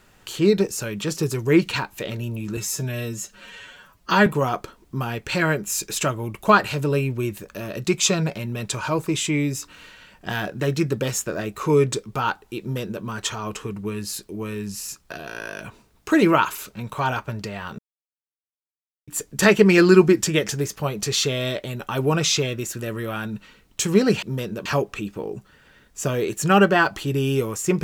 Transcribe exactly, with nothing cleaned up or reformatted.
kid. So just as a recap for any new listeners, I grew up, my parents struggled quite heavily with uh, addiction and mental health issues. Uh, they did the best that they could, but it meant that my childhood was was uh, pretty rough and quite up and down. It's taken me a little bit to get to this point to share, and I want to share this with everyone to really meant that help people. So it's not about pity or sympathy.